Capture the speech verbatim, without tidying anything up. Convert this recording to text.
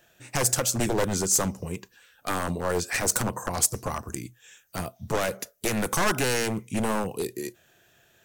has touched League of Legends at some point, um, or has, has come across the property. Uh, but in the card game, you know, it,